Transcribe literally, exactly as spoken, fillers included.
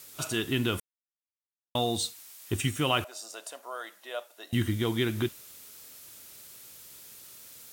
it into funnels. If you feel like this is a temporary dip, that you could go get a good